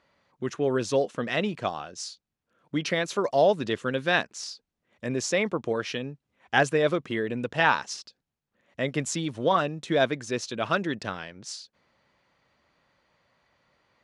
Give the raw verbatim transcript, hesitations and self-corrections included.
which will result from any cause, we transfer all the different events in the same proportion as they have appeared in the past, and conceive one to have existed a hundred times,